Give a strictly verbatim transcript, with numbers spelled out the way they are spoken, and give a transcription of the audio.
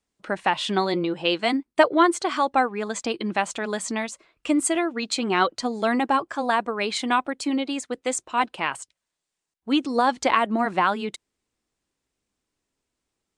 professional in New Haven that wants to help our real estate investor listeners, consider reaching out to learn about collaboration opportunities with this podcast. We'd love to add more value to